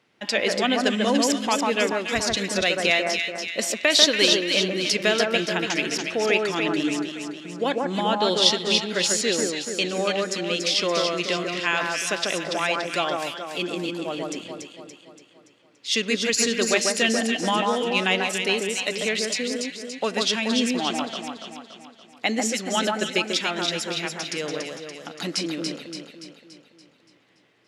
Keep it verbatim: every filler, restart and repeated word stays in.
is one of the most popular questions that I get, especially in developing countries, poor economies. What model should we pursue in order to make sure we don't have such a wide gulf in inequality? Should we pursue the Western model the United States adheres to, or the Chinese model? And this is one of the big challenges we have to deal with uh, continually.